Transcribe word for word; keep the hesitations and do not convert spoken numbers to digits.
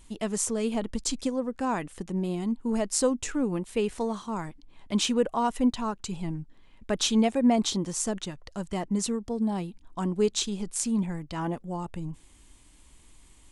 Eversley had a particular regard for the man who had so true and faithful a heart, and she would often talk to him, but she never mentioned the subject of that miserable night on which he had seen her down at Wapping.